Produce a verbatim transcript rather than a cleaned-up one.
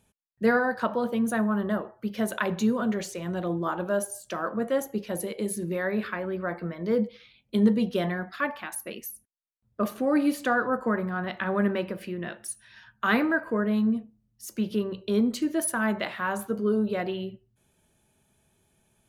There are a couple of things I want to note because I do understand that a lot of us start with this because it is very highly recommended in the beginner podcast space. Before you start recording on it, I want to make a few notes. I'm recording speaking into the side that has the Blue Yeti